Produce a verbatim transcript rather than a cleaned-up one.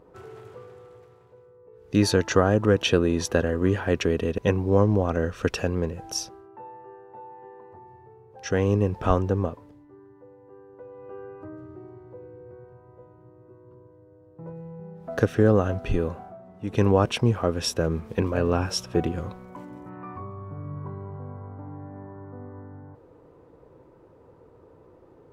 These are dried red chilies that I rehydrated in warm water for ten minutes. Drain and pound them up. Kaffir lime peel. You can watch me harvest them in my last video.